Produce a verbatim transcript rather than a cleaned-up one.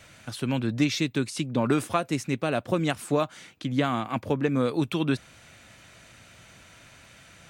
Versement de déchets toxiques dans l'Euphrate et ce n'est pas la première fois qu'il y a un problème autour de